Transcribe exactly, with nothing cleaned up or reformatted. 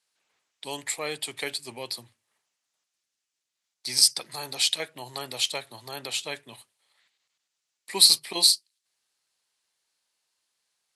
Don't try to catch the bottom. Dieses, nein, das steigt noch, nein, das steigt noch, nein, das steigt noch. Plus ist Plus.